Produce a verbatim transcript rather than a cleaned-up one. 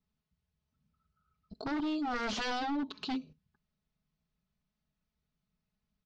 куриные желудки.